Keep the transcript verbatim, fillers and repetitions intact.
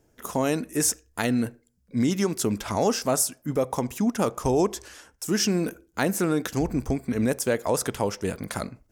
Bitcoin ist ein Medium zum Tausch, was über Computercode zwischen einzelnen Knotenpunkten im Netzwerk ausgetauscht werden kann.